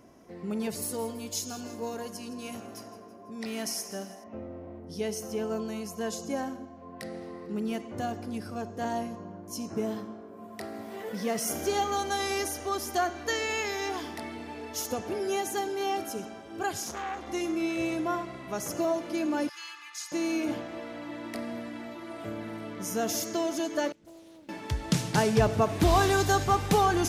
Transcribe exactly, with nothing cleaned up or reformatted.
Мне в солнечном городе нет места. Я сделана из дождя, мне так не хватает тебя. Я сделана из пустоты, чтоб не заметить, прошел ты мимо в осколки моей мечты. За что же так? А я по полю, да по полю